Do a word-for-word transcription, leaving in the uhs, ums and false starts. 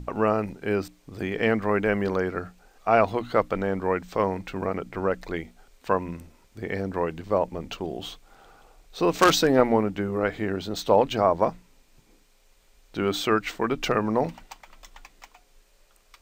run is the Android emulator. I'll hook up an Android phone to run it directly from the Android development tools. So the first thing I'm going to do right here is install Java. Do a search for the terminal.